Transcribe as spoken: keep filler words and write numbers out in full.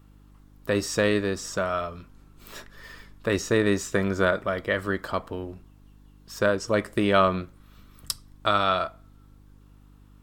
they say this, um, they say these things that like every couple says, like the, um, uh,